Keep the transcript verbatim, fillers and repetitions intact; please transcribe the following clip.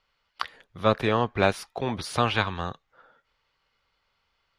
vingt et un place Combe Saint-Germain